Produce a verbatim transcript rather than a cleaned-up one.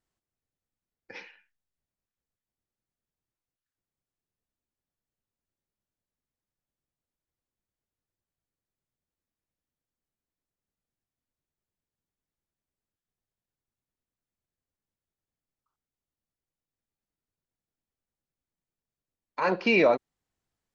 Anch'io,